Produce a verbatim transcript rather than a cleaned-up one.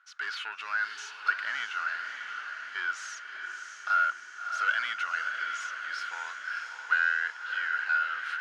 Spatial joins, like any join, is, uh, so any join is useful where you have